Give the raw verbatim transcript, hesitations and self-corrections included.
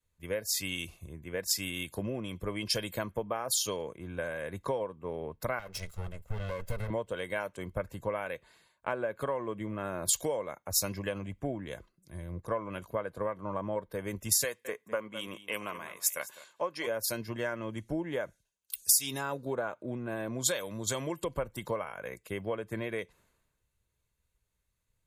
diversi, diversi comuni in provincia di Campobasso, il ricordo tragico di quel terremoto è legato in particolare al crollo di una scuola a San Giuliano di Puglia, eh, un crollo nel quale trovarono la morte ventisette bambini e una maestra. Oggi a San Giuliano di Puglia si inaugura un museo, un museo molto particolare che vuole tenere